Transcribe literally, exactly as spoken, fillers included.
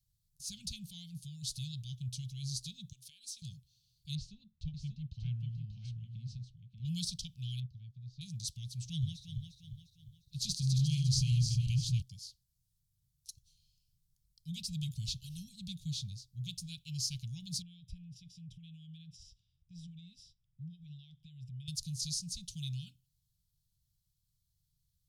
seventeen, five, and four, a steal, a block, and two threes is still a good fantasy line. And he's still a top he's fifty player over the last week. He's almost a top ninety player for the season, despite some struggles. It's just annoying to see him get benched like this. We'll get to the big question. I know what your big question is. We'll get to that in a second. Robinson Earl, ten and six in twenty-nine minutes. This is what he is. What we like there is the minutes consistency, twenty-nine.